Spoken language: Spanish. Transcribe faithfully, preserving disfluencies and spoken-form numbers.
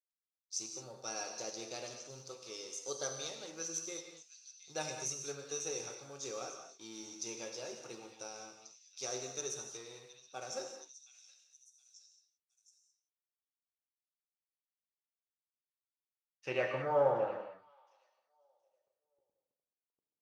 Sí, como para ya llegar al punto que es. O también hay veces que la gente simplemente se deja como llevar y llega allá y pregunta qué hay de interesante para hacer. Sería como,